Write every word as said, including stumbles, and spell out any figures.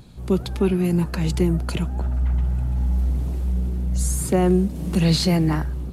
Podporuje na každém kroku. Jsem držena.